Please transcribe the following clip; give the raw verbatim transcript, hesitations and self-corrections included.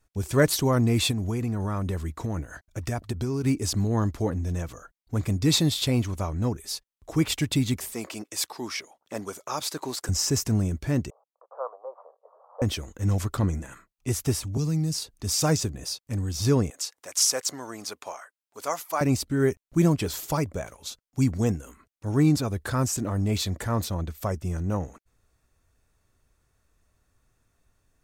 With threats to our nation waiting around every corner, adaptability is more important than ever. When conditions change without notice, quick strategic thinking is crucial. And with obstacles consistently impending, determination is essential in overcoming them. It's this willingness, decisiveness, and resilience that sets Marines apart. With our fighting spirit, we don't just fight battles, we win them. Marines are the constant our nation counts on to fight the unknown.